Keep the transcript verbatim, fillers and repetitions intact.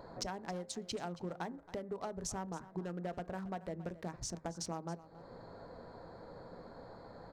bacaan ayat suci Al-Quran, dan doa bersama guna mendapat rahmat dan berkah serta keselamatan.